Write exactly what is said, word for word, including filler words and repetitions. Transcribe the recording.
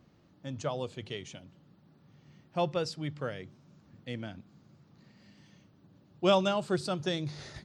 and jollification. Help us, we pray. Amen. Well, now for something